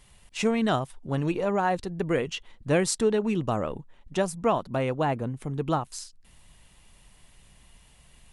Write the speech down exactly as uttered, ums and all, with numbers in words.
Sure enough, when we arrived at the bridge, there stood a wheelbarrow, just brought by a wagon from the bluffs.